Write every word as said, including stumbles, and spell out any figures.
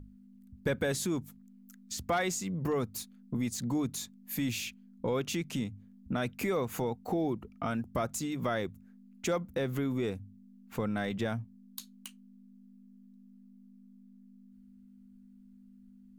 Pepper soup, spicy broth with goat, fish or chicken na cure for cold and party vibe. Chop everywhere for Naija.